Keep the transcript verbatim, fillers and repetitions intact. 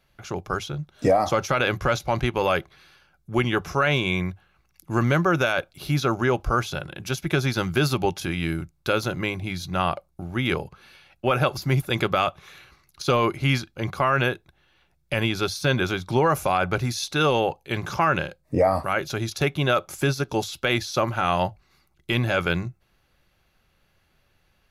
actual person. Yeah. So I try to impress upon people, like, when you're praying, remember that he's a real person. And just because he's invisible to you doesn't mean he's not real. What helps me think about, so he's incarnate and he's ascended, so he's glorified, but he's still incarnate. Yeah. Right? So he's taking up physical space somehow in heaven.